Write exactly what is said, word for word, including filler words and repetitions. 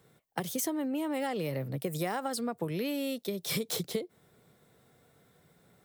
αρχίσαμε μία μεγάλη έρευνα και διάβασμα πολύ και και και και.